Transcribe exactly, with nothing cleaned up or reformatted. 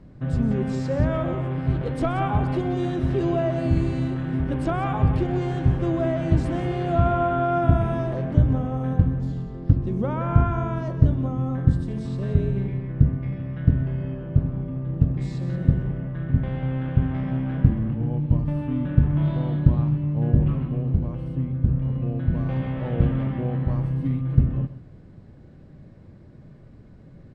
to itself. You're talking with your way, you're talking with the ways they ride the moms, they ride the moms to say the same. I'm on my feet, I'm on my own, I'm on my feet, I'm on my own, I'm on my feet.